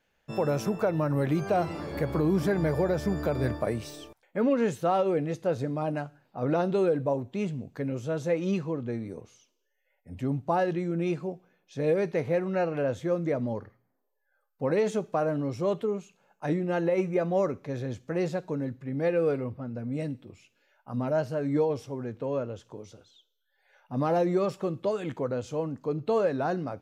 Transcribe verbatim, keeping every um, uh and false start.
Por Azúcar Manuelita, que produce el mejor azúcar del país. Hemos estado en esta semana hablando del bautismo que nos hace hijos de Dios. Entre un padre y un hijo se debe tejer una relación de amor. Por eso, para nosotros hay una ley de amor que se expresa con el primero de los mandamientos: amarás a Dios sobre todas las cosas. Amar a Dios con todo el corazón, con toda el alma,